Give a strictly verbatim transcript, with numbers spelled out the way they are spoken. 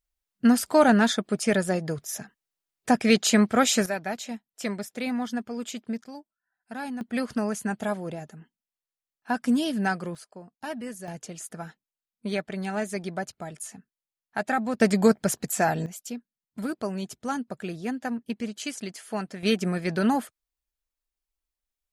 Но скоро наши пути разойдутся. Так ведь чем проще задача, тем быстрее можно получить метлу. Райна плюхнулась на траву рядом. А к ней в нагрузку обязательства. Я принялась загибать пальцы. Отработать год по специальности, выполнить план по клиентам и перечислить в фонд ведьм и ведунов